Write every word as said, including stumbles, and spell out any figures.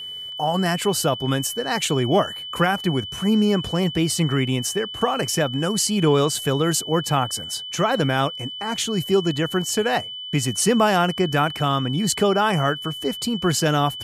All natural supplements that actually work. Crafted with premium plant-based ingredients, their products have no seed oils, fillers, or toxins. Try them out and actually feel the difference today. Visit Symbiotica dot com and use code I heart for fifteen percent off